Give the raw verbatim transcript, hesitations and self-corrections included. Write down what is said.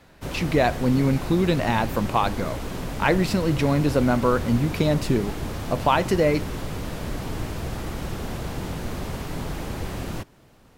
What you get when you include an ad from Podgo. I recently joined as a member, and you can too. Apply today.